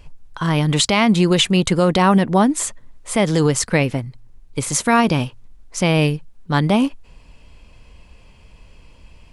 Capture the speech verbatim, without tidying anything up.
"I understand you wish me to go down at once," said Louis Craven. "This is Friday. Say, Monday?"